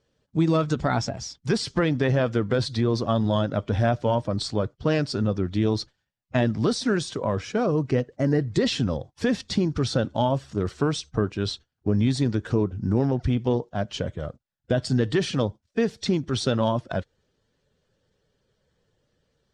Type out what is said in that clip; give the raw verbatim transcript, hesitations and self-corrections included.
We love the process. This spring, they have their best deals online, up to half off on select plants and other deals. And listeners to our show get an additional fifteen percent off their first purchase when using the code NORMALPEOPLE at checkout. That's an additional fifteen percent off at